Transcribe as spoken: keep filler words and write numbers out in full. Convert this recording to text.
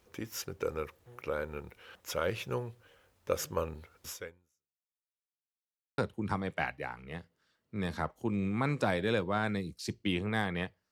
Notiz mit einer kleinen Zeichnung, dass man sense ถ้าคุณทำไอ้แปดอย่างเนี้ยนะครับคุณมั่นใจได้เลยว่าในอีกสิบปีข้างหน้าเนี้ย